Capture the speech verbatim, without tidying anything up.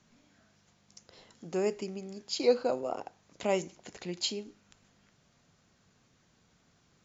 дуэт имени чехова праздник подключи